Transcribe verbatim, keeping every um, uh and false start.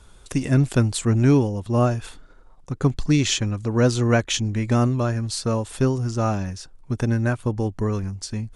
the infant's renewal of life, the completion of the resurrection begun by himself, fill his eyes with an ineffable brilliancy.